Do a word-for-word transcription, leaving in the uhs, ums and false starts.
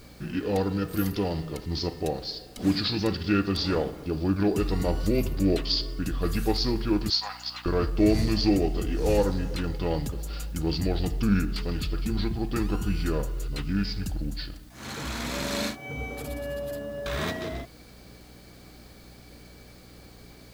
И армия прем-танков на запас. Хочешь узнать, где я это взял? Я выиграл это на Вотбокс. Переходи по ссылке в описании, собирай тонны золота и армии прем-танков. И возможно ты станешь таким же крутым, как и я. Надеюсь, не круче.